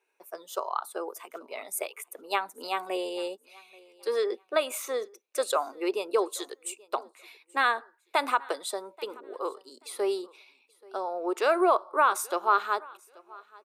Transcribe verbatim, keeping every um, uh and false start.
分手啊，所以我才跟别人 sex， 怎么样怎么样嘞，就是类似这种有一点幼稚的举动。那但他本身并无恶意，所以呃，我觉得 Ross 的话，他